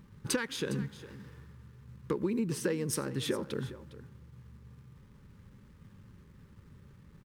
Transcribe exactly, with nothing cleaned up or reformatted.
protection, but we need to stay inside the shelter.